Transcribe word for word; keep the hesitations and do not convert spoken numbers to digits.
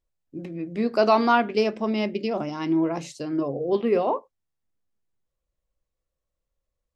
B- Büyük adamlar bile yapamayabiliyor yani uğraştığında o oluyor.